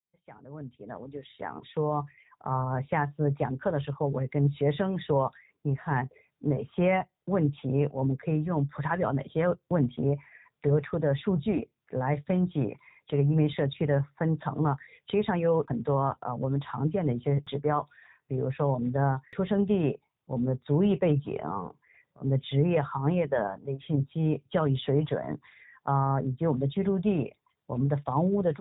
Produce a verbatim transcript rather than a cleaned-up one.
想的问题呢，我就想说，呃，下次讲课的时候，我会跟学生说，你看哪些问题我们可以用普查表，哪些问题得出的数据来分析这个移民社区的分层呢？实际上有很多呃我们常见的一些指标，比如说我们的出生地、我们的族裔背景、我们的职业行业的那信息、教育水准，啊、呃，以及我们的居住地、我们的房屋的